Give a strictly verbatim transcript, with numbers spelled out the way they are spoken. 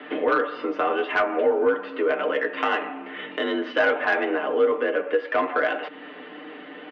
worse, since I'll just have more work to do at a later time. And instead of having that little bit of discomfort at the